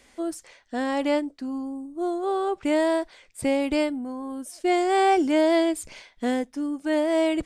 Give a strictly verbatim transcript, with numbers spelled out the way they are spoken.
harán tu obra, seremos fieles a tu verdad.